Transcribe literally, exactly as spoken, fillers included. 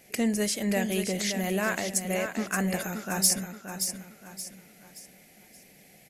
entwickeln sich in der Regel schneller als Welpen anderer Rassen.